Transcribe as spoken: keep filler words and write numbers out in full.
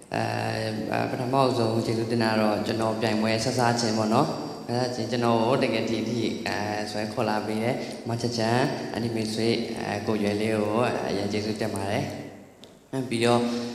ปฐมเอาส่งเจตุตินาเราจะนอนใหญ่เมื่อสักสักเช้ามั้งเนาะแล้วจะนอนเด็กที่ที่สวยขอลาไปเลยมาจัดจ้าอันนี้เป็นสวยกูอยู่เลี้ยวอย่างเจตุติมาเลยปีเดียว